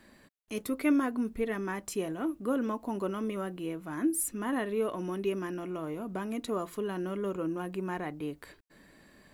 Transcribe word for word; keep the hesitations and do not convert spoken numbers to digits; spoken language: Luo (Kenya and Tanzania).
E tuke mag mpira mar tielo, gol mokwongo nomiwa gi Evans, mar ariyo Omondi ema noloyo bang'e to Wafula noloronwa gi mar adek.